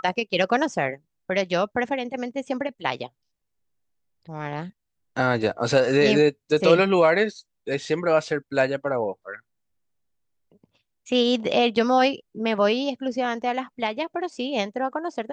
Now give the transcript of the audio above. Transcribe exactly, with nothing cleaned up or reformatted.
verdad que quiero conocer, pero yo preferentemente siempre playa, ¿verdad? Ah, ya. O sea, de, Y de, de todos los sí, lugares, eh, siempre va a ser playa para vos, ¿verdad? sí, eh, yo me voy, me voy exclusivamente a las playas, pero sí, entro a conocer